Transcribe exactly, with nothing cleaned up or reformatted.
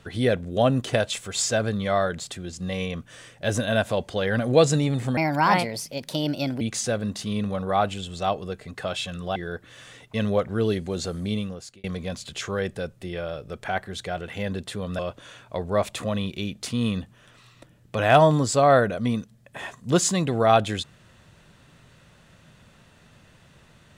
He had one catch for seven yards to his name as an N F L player, and it wasn't even from Aaron Rodgers. It came in week seventeen when Rodgers was out with a concussion last year in what really was a meaningless game against Detroit that the uh, the Packers got it handed to him, a, a rough twenty eighteen. But Allen Lazard, I mean, listening to Rodgers